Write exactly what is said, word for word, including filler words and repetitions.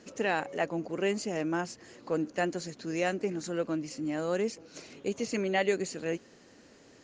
La concurrencia, además, con tantos estudiantes, no solo con diseñadores. Este seminario que se realiza